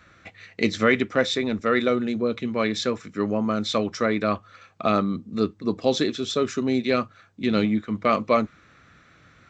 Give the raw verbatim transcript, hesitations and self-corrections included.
It's very depressing and very lonely working by yourself if you're a one-man sole trader. Um, the the positives of social media, you know, you can bounce